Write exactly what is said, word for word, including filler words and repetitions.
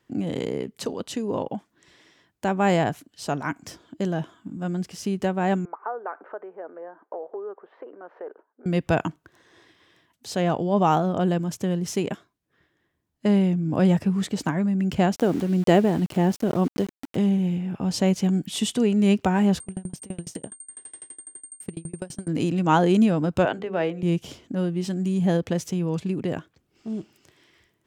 øh, toogtyve år, der var jeg så langt, eller hvad man skal sige, der var jeg meget langt fra det her med overhovedet at kunne se mig selv med børn. Så jeg overvejede at lade mig sterilisere. Øhm, og jeg kan huske at snakke med min kæreste om det, min daværende kæreste om det, øh, og sagde til ham, synes du egentlig ikke bare, at jeg skulle lade mig sterilisere? Fordi vi var sådan egentlig meget enige om, at børn, det var egentlig ikke noget, vi sådan lige havde plads til i vores liv der. Mm.